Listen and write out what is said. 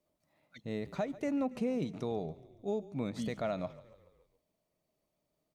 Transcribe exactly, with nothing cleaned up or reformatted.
えー開店の経緯とオープンしてからの